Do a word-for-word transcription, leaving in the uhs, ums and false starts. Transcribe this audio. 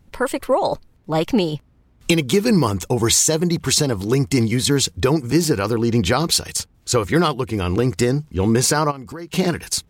Perfect role, like me. In a given month, over seventy percent of LinkedIn users don't visit other leading job sites. So if you're not looking on LinkedIn, you'll miss out on great candidates